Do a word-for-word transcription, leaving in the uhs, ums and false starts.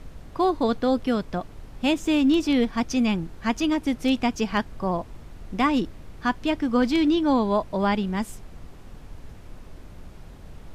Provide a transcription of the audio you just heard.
広報東京都へいせいにじゅうはちねんはちがつついたち発行だいはっぴゃくごじゅうにごうを終わります。